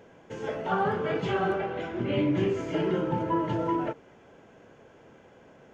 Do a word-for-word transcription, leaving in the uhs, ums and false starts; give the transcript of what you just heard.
All the joy,